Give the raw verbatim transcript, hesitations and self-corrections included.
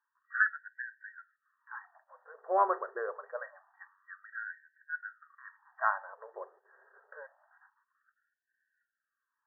เพราะว่ามันเหมือนเดิมมันก็เลยยังยังไม่ได้การนะครับทุกคนคือ